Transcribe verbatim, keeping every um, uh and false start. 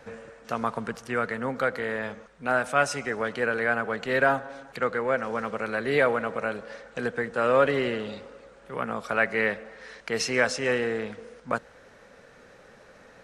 Está más competitiva que nunca, que nada es fácil, que cualquiera le gana a cualquiera. Creo que bueno, bueno para la liga, bueno para el, el espectador y, y bueno, ojalá que, que siga así. Y